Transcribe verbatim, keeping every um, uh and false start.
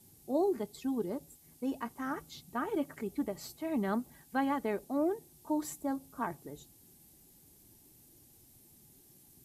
All the true ribs, they attach directly to the sternum via their own costal cartilage.